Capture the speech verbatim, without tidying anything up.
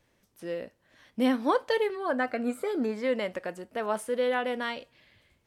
つね、本当にもうなんかにせんにじゅうねんとか絶対忘れられない